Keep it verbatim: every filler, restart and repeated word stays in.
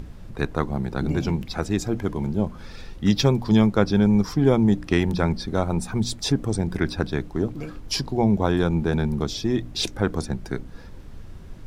됐다고 합니다. 근데 네. 좀 자세히 살펴보면요. 이천구 년까지는 훈련 및 게임 장치가 한 삼십칠 퍼센트를 차지했고요. 네. 축구공 관련되는 것이 십팔 퍼센트,